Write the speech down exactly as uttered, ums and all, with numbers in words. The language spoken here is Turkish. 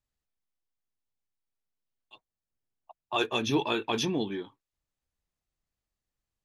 A- acı a- acı mı oluyor?